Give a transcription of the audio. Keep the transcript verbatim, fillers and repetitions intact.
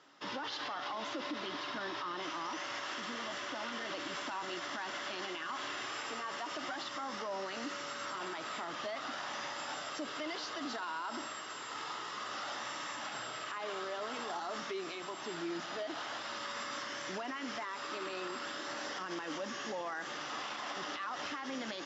brush bar also can be turned on and off. There's a little cylinder that you saw me press in and out. So now I've got the brush bar rolling on my carpet. To finish the job, I really love being able to use this when I'm vacuuming on my wood floor without having to make